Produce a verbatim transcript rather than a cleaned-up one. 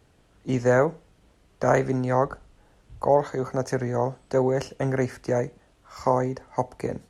Iddew, daufiniog, gorchuwch naturiol, dywyll, enghreifftiau, choed, hopcyn.